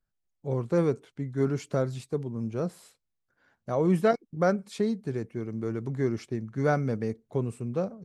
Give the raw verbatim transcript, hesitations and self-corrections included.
Orada evet bir görüş tercihte bulunacağız. Ya o yüzden ben şeyi diretiyorum böyle bu görüşteyim güvenmemek konusunda.